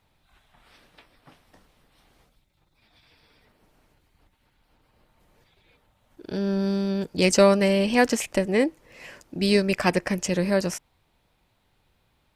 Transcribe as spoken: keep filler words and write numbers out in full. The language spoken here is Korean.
음, 예전에 헤어졌을 때는 미움이 가득한 채로 헤어졌어.